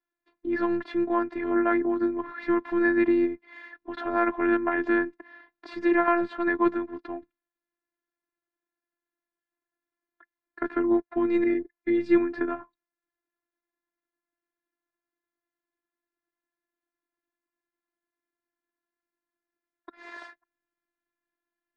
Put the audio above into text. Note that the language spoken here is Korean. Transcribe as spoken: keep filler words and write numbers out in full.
이성 친구한테 연락이 오든 뭐 휴대폰 애들이 뭐 전화를 걸든 말든 지들이 알아서 전해거든 보통. 그러니까 결국 본인의 의지 문제다.